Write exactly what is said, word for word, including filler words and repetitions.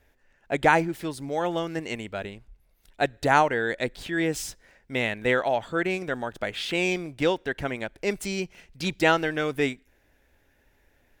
a guy who feels more alone than anybody, a doubter, a curious man. They're all hurting. They're marked by shame, guilt. They're coming up empty. Deep down, they know they